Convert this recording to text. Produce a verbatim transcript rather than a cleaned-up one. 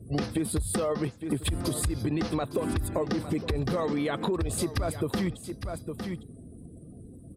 Me feel so sorry. If you could see beneath my thoughts, it's horrific and gory. I couldn't see past the future, see past the future.